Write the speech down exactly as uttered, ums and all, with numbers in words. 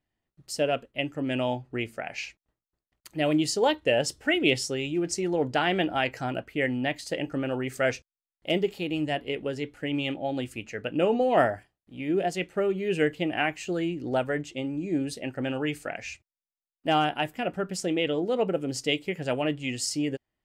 set up incremental refresh. Now, when you select this, previously, you would see a little diamond icon appear next to incremental refresh, indicating that it was a premium-only feature, but no more. You, as a pro user, can actually leverage and use incremental refresh. Now, I've kind of purposely made a little bit of a mistake here because I wanted you to see the